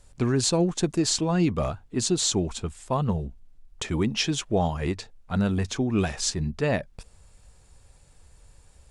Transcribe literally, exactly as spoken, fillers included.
The result of this labour is a sort of funnel, two inches wide and a little less in depth.